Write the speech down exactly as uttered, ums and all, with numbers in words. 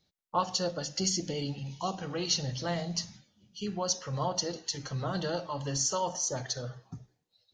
After participating in Operation Atlante, he was promoted to commander of the South Sector.